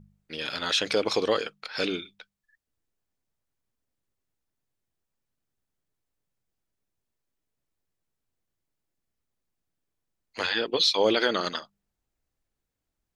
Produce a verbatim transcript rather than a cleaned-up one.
يعني انا عشان كده باخد رايك. هل ما هي بص، هو لا غنى عنها.